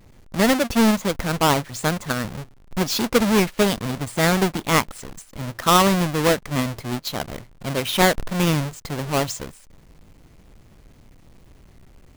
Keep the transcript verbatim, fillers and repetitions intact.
None of the teams had come by for some time, but she could hear faintly the sound of the axes and the calling of the workmen to each other and their sharp commands to the horses.